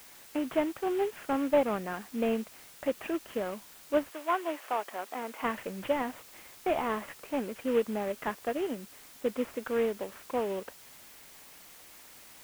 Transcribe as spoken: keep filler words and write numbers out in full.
A gentleman from Verona named Petruchio was the one they thought of, and, half in jest, they asked him if he would marry Catherine, the disagreeable scold.